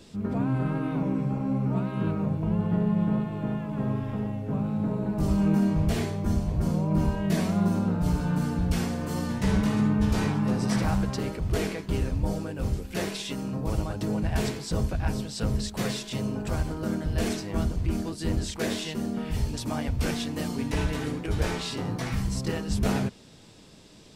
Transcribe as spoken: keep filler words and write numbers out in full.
As I stop and take a break, I get a moment of reflection. What am I doing? I ask myself, I ask myself this question. I'm trying to learn a lesson from the people's indiscretion, and it's my impression that we need a new direction instead of spiraling.